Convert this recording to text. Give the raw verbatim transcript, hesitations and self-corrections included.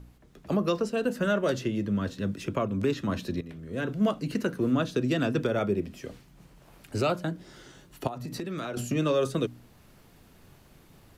Ama Galatasaray'da Fenerbahçe yedi maç, şey pardon beş maçtır yenilmiyor. Yani bu iki takımın maçları genelde berabere bitiyor. Zaten Fatih Terim ve Ersun Yanal arasında